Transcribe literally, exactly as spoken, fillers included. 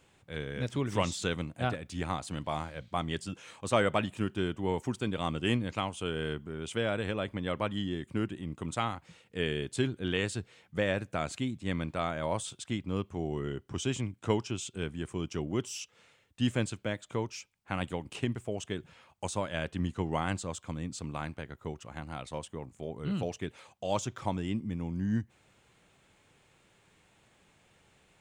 øh, front seven, at, ja. at de har simpelthen bare, bare mere tid. Og så har jeg bare lige knyttet, du har fuldstændig rammet det ind, Claus, øh, svær er det heller ikke, men jeg vil bare lige knytte en kommentar øh, til Lasse. Hvad er det, der er sket? Jamen, der er også sket noget på øh, position coaches. Vi har fået Joe Woods, defensive backs coach. Han har gjort en kæmpe forskel, og så er DeMeco Ryans også kommet ind som linebacker coach, og han har altså også gjort en for, øh, mm. forskel. Også kommet ind med nogle nye